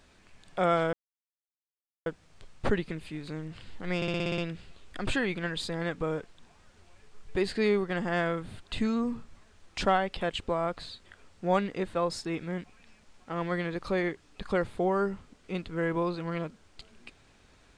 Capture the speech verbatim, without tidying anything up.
uh, pretty confusing. I mean, I'm sure you can understand it, but basically we're gonna have two try catch blocks, one if else statement. Um, we're gonna declare declare four int variables, and we're gonna